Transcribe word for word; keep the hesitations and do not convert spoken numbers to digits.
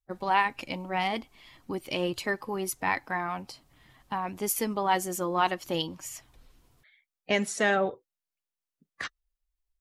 black and red with a turquoise background. Um, this symbolizes a lot of things. And so